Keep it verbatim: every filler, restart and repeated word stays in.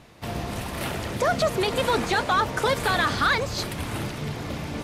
Don't just make people jump off cliffs on a hunch!